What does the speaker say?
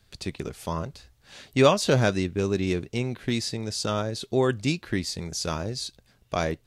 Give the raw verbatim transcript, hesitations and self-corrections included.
particular font. You also have the ability of increasing the size or decreasing the size by